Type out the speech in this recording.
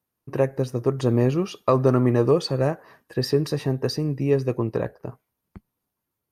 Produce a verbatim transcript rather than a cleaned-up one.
En contractes de dotze mesos, el denominador serà tres-cents seixanta-cinc dies de contracte.